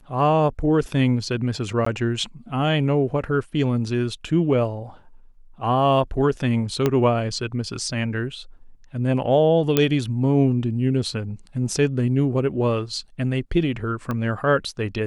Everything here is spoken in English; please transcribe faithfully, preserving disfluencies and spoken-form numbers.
"Ah, poor thing," said Missus Rogers. "I know what her feelin's is too well." "Ah, poor thing, so do I," said Missus Sanders. And then all the ladies moaned in unison, and said they knew what it was, and they pitied her from their hearts, they did.